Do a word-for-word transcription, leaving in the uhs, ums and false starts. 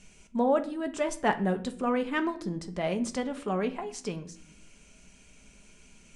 Maud, you addressed that note to Florrie Hamilton today instead of Florrie Hastings.